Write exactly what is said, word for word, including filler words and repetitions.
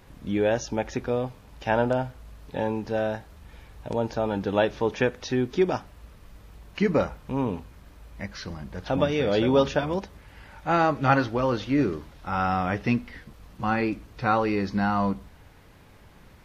U S, Mexico, Canada, and uh, I went on a delightful trip to Cuba. Cuba? Mm. Excellent. That's How about you? Are you well traveled? Um, not as well as you. Uh, I think my tally is now